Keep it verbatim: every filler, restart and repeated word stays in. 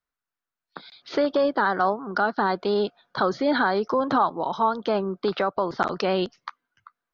司機大佬唔該快啲，頭先喺觀塘禾康徑跌左部手機